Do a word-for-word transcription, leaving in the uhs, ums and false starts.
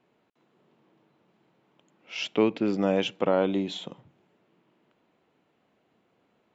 что ты знаешь про алису